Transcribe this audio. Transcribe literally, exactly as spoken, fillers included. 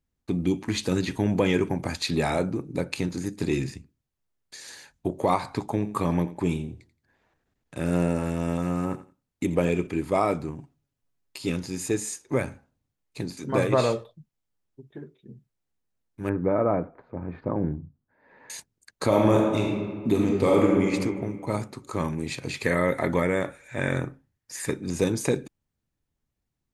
O duplo standard com banheiro compartilhado dá quinhentos e treze. O quarto com cama queen, ah, e banheiro privado, quinhentos e sessenta. Ué, quinhentos e Mais dez. barato. O que aqui? Mais barato, só resta um. Cama em dormitório misto com quarto camas. Acho que é- agora é se- duzentos e setenta.